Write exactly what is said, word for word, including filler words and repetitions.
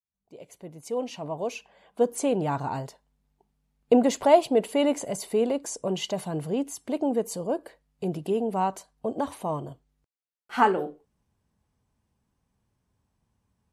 Die Expedition Chavarusch wird zehn Jahre alt. Im Gespräch mit Felix S. Felix und Stefan Wrietz blicken wir zurück in die Gegenwart und nach vorne. Hallo!